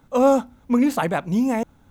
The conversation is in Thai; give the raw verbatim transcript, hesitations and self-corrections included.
เออมึงนิสัยแบบนี้ไง